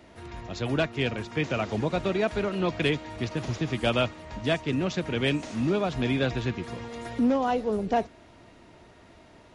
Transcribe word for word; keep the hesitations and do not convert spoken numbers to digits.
Asegura que respeta la convocatoria, pero no cree que esté justificada, ya que no se prevén nuevas medidas de ese tipo. No hay voluntad